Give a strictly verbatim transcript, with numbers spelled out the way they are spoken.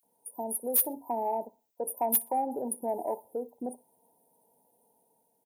translucent pad that transformed into an opaque material.